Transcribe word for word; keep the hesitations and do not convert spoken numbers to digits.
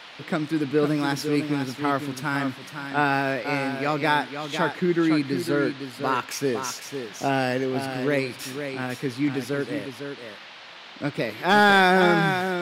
We come through the building through last the building week. Last it was a powerful time. time. Uh, and uh, y'all got, got charcuterie, charcuterie dessert, dessert boxes. boxes. Uh, and it was uh, great because uh, you uh, dessert it. You dessert it. Okay. Um, um,